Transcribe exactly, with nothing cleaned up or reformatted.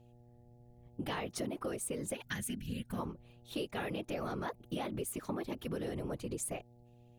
গাৰ্ডজনে কৈছিল যে আজি ভিৰ কম, সেইকাৰণে তেওঁ আমাক ইয়াত বেছি সময় থাকিবলৈ অনুমতি দিছে।